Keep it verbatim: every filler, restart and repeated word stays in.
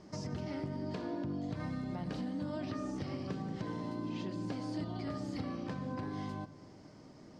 Maintenant je sais, je sais ce que c'est.